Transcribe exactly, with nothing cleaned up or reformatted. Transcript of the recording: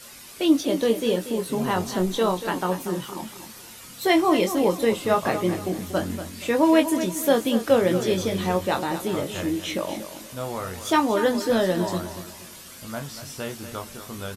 并且对自己的付出还有成就感到自豪。最后也是我最需要改变的部分，学会为自己设定个人界限，还有表达自己的需求。像我认识的人只